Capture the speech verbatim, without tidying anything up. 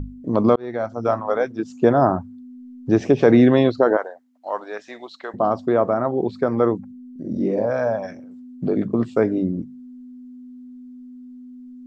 मतलब एक ऐसा जानवर है जिसके ना जिसके शरीर में ही उसका घर है। और जैसे ही उसके पास कोई आता है ना वो उसके अंदर। ये बिल्कुल सही।